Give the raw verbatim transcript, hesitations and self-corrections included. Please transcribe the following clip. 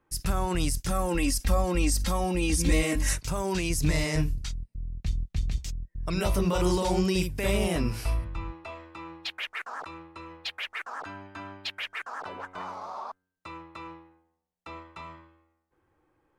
Ponies, ponies, ponies, ponies, man, ponies, man. I'm nothing but a lonely fan.